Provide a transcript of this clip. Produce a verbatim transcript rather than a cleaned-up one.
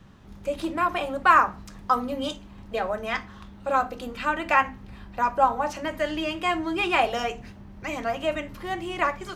เจ๊คิดมากไปเองหรือเปล่าเอาอย่างนี้เดี๋ยววันนี้เราไปกินข้าวด้วยกันรับรองว่าฉันจะเลี้ยงแกมื้อใหญ่ๆเลยในฐานะที่แกเป็นเพื่อนที่รักที่สุด